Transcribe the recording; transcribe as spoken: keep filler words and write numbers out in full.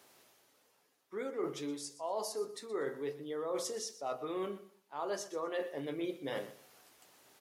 Brutal Juice also toured with Neurosis, Baboon, Alice Donut and the Meatmen.